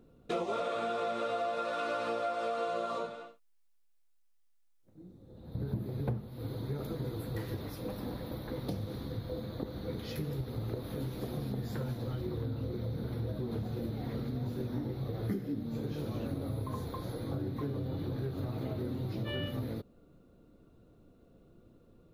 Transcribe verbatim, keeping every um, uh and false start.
The world.